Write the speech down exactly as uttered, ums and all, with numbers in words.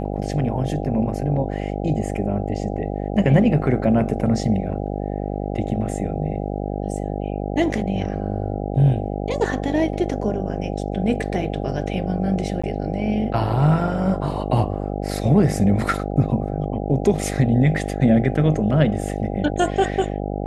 今年も日本酒ってもまあそれもいいですけど安定してて、なんか何が来るかなって楽しみができますよね。ですよね。なんかね、うん、なんか働いてた頃はね、きっとネクタイとかが定番なんでしょうけどね。ああ、あ、そうですね。僕お父さんにネクタイあげたことないですね。